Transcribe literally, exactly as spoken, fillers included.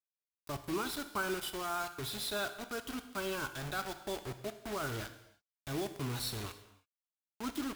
Kumase kwan no so a kosisa obeturu kwan a enda kokọ opokuaria ewo Kumase no. Uturu